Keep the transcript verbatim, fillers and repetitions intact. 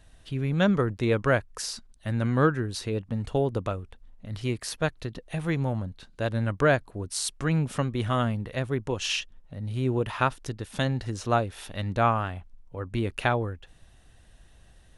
He remembered the Abreks and the murders he had been told about, and he expected every moment that an Abrek would spring from behind every bush, and he would have to defend his life and die, or be a coward.